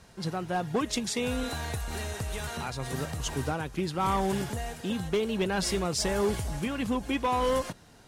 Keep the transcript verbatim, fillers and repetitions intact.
setanta-vuit cinc-cinc. Has escoltant a Chris Brown i Benny Benassi amb el seu Beautiful People.